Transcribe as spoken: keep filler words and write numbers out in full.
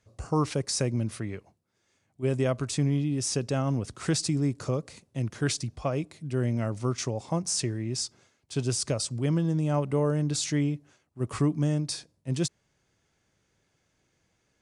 perfect segment for you. We had the opportunity to sit down with Christy Lee Cook and Kirsty Pike during our virtual hunt series to discuss women in the outdoor industry, recruitment, and just